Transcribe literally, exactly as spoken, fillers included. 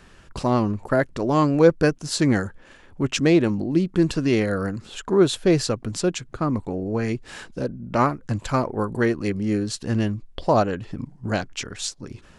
Clown cracked a long whip at the singer, which made him leap into the air and screw his face up in such a comical way that Dot and Tot were greatly amused and applauded him rapturously.